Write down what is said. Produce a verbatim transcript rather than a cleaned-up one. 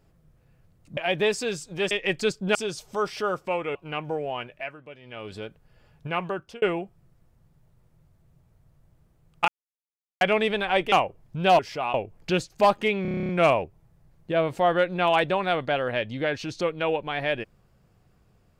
Uh, this is this. It just this is for sure photo number one. Everybody knows it. Number two. I, I don't even. I no no shop. Just fucking no. You have a far better. No, I don't have a better head. You guys just don't know what my head is.